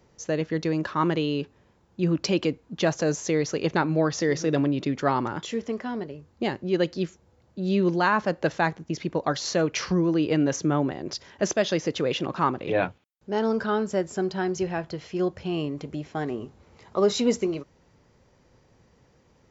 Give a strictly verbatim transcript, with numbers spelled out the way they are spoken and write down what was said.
that if you're doing comedy, you take it just as seriously, if not more seriously, than when you do drama. Truth in comedy. Yeah, you like you you laugh at the fact that these people are so truly in this moment, especially situational comedy. Yeah. Madeline Kahn said sometimes you have to feel pain to be funny. Although she was thinking